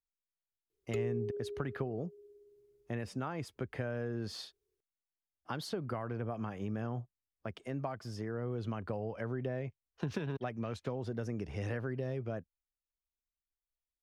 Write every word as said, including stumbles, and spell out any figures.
And it's pretty cool. And it's nice because I'm so guarded about my email. Like inbox zero is my goal every day. Like most goals, it doesn't get hit every day, but